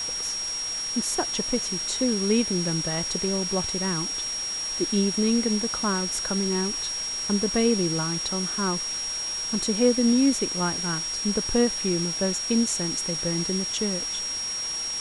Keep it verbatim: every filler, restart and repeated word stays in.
And such a pity too, leaving them there to be all blotted out, the evening and the clouds coming out, and the Bailey light on Howth, and to hear the music like that, and the perfume of those incense they burned in the church.